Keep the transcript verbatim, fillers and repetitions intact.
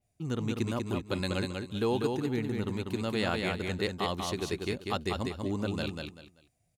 നിർമ്മിക്കുന്ന ഉൽപ്പന്നങ്ങൾ ലോകത്തിന് വേണ്ടി നിർമ്മിക്കുന്നവയാകേണ്ടതിന്റെ ആവശ്യകതയ്ക്ക് അദ്ദേഹം ഊന്നൽ നൽകി.